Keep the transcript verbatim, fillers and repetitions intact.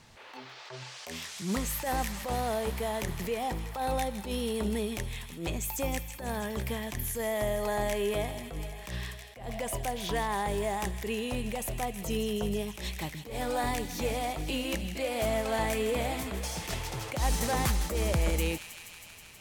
Мы с тобой как две половины, вместе только целое. Как госпожа я при господине, как белое и белое, как два берега.